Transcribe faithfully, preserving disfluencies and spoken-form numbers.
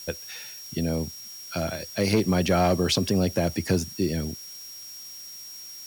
you know, uh, I hate my job or something like that because, you know,